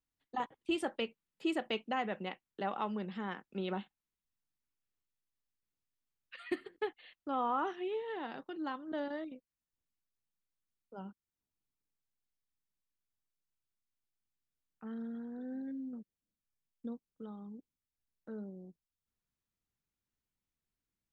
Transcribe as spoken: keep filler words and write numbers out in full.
และที่สเปคที่สเปคได้แบบเนี้ยแล้วเอาหมื่นห้ามีปะหรอเฮียคนล้ำเลยเหรออ่านกร้องเออ